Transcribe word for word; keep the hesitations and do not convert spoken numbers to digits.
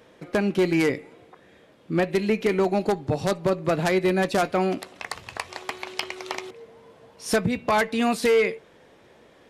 परिवर्तन के लिए मैं दिल्ली के लोगों को बहुत बहुत बधाई देना चाहता हूं। सभी पार्टियों से